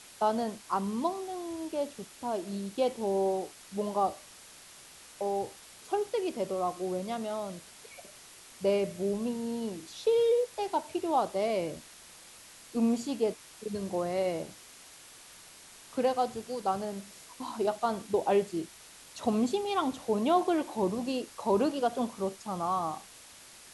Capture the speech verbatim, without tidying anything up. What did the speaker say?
나는 안 먹는 게 좋다. 이게 더 뭔가 어, 설득이 되더라고. 왜냐면 내 몸이 쉴 때가 필요하대. 음식에 드는 거에. 그래가지고 나는 아, 약간 너 알지? 점심이랑 저녁을 거르기 거르기가 좀 그렇잖아.